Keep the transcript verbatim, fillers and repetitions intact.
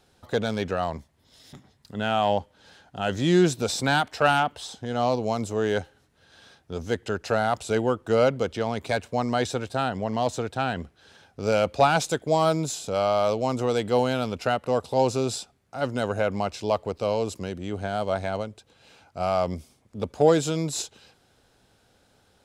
and then they drown. Now, I've used the snap traps, you know, the ones where you, the Victor traps, they work good, but you only catch one mice at a time, one mouse at a time. The plastic ones, uh, the ones where they go in and the trap door closes, I've never had much luck with those. Maybe you have, I haven't. Um, the poisons,